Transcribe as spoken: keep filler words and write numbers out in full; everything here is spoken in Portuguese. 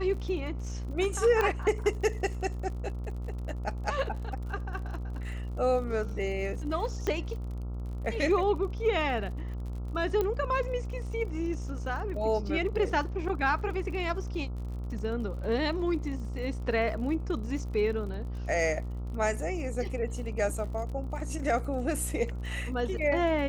mil e quinhentos. Mentira! Oh, meu Deus. Não sei que jogo que era. Mas eu nunca mais me esqueci disso, sabe? Porque oh, dinheiro emprestado pra jogar pra ver se ganhava os quinhentos. Precisando. É muito estresse, muito desespero, né? É, mas é isso. Eu queria te ligar só pra compartilhar com você. Mas que é... é